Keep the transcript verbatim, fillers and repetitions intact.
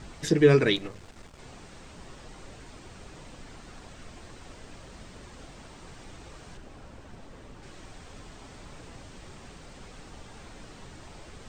servir al reino.